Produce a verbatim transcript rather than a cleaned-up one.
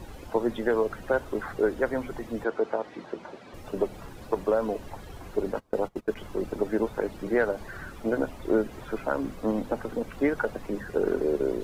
wypowiedzi wielu ekspertów. Ja wiem, że tych interpretacji co, co do problemu, który nas teraz dotyczy tego wirusa, jest wiele. Natomiast y, słyszałem natomiast kilka takich y,